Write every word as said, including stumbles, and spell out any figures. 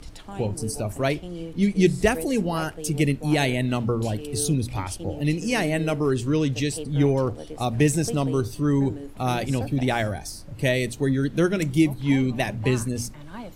quotes and stuff, right? You you definitely want to get an E I N number like as soon as possible. And an E I N number is really just your uh, business number through uh, you know through the I R S. Okay, it's where you're they're going to give you that business